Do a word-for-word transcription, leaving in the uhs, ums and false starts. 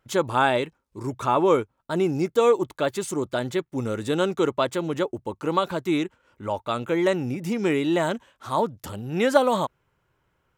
च्या भायर, रुखावळ आनी नितळ उदकाच्या स्रोतांचें पुनर्जनन करपाच्या म्हज्या उपक्रमाखातीर लोकांकडल्यान निधी मेळिल्ल्यान हांव धन्य जालों हांव.